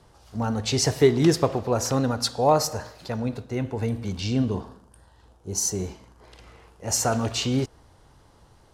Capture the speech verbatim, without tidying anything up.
Uma notícia feliz para a população de Matos Costa, que há muito tempo vem pedindo esse, essa notícia.